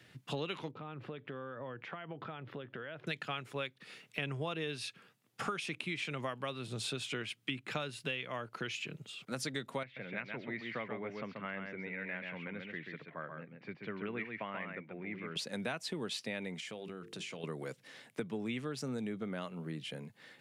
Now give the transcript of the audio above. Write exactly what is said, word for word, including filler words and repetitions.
political conflict or, or tribal conflict or ethnic conflict, and what is persecution of our brothers and sisters because they are Christians? That's a good question, and that's, and that's what, what we struggle with sometimes in the International Ministries Department, to, to, to really find the believers. And that's who we're standing shoulder to shoulder with, the believers in the Nuba Mountain region